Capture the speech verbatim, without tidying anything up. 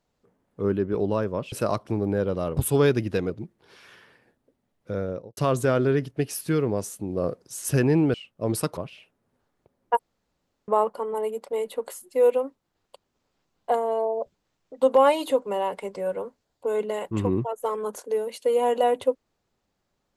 Öyle bir olay var. Mesela aklımda nereler var? Kosova'ya da gidemedim. Ee, o tarz yerlere gitmek istiyorum aslında. Senin mi? Ama mesela var. Balkanlara gitmeyi çok istiyorum. Ee, Dubai'yi çok merak ediyorum. Böyle Hı çok hı. fazla anlatılıyor. İşte yerler çok